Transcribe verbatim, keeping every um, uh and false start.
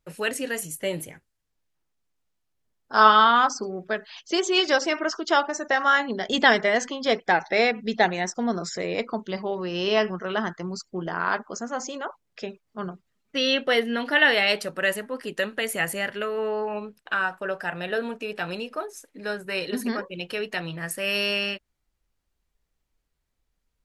fuerza y resistencia. Ah, súper. Sí, sí, yo siempre he escuchado que ese tema de gimnasio, y también tienes que inyectarte vitaminas como, no sé, complejo B, algún relajante muscular, cosas así, ¿no? ¿Qué? ¿O no? Sí, pues nunca lo había hecho, pero hace poquito empecé a hacerlo, a colocarme los multivitamínicos, los de los que Ujú. contienen que vitamina C.